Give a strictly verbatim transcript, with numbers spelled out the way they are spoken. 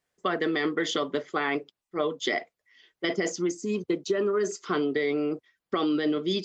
by the members of the FLANC project that has received a generous funding from the Norwegian